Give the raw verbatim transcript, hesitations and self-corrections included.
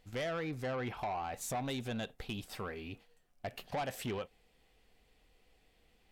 very, very high. Some even at P three. Uh, quite a few at